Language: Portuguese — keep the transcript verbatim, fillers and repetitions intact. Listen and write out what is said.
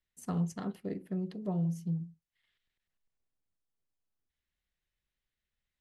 São, sabe? Foi, foi muito bom, assim.